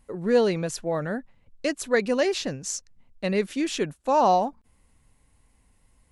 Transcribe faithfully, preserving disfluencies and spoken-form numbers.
Really, Miss Warner, it's regulations. And if you should fall,